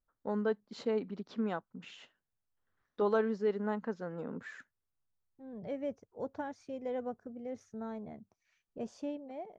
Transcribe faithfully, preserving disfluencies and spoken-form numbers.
Onda şey birikim yapmış. Dolar üzerinden kazanıyormuş. Hmm, evet, o tarz şeylere bakabilirsin aynen. Ya şey mi?